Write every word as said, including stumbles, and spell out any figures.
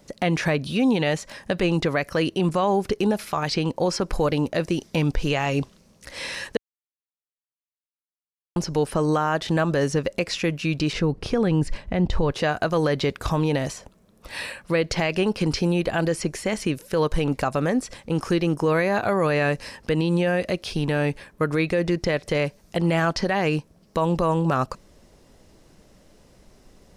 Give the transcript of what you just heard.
and trade unionists of being directly involved in the fighting or supporting of the M P A. Responsible for large numbers of extrajudicial killings and torture of alleged communists. Red tagging continued under successive Philippine governments, including Gloria Arroyo, Benigno Aquino, Rodrigo Duterte, and now today, Bongbong Marcos.